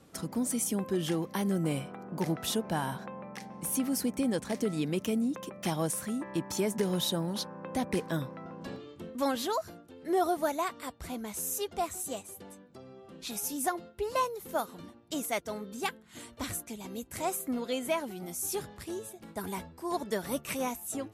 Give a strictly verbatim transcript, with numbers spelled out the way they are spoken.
Concession Peugeot Annonay, groupe Chopard. Si vous souhaitez notre atelier mécanique, carrosserie et pièces de rechange, tapez un. Bonjour, me revoilà après ma super sieste. Je suis en pleine forme et ça tombe bien parce que la maîtresse nous réserve une surprise dans la cour de récréation.